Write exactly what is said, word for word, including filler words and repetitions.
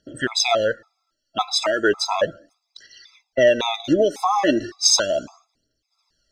if you're a sailor, on the starboard side. And uh, you will find some